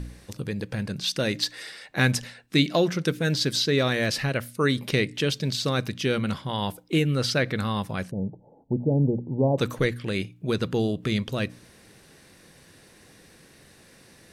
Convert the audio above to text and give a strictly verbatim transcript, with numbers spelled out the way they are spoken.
of independent states. And the ultra-defensive C I S had a free kick just inside the German half in the second half, I think, which ended rather quickly with the ball being played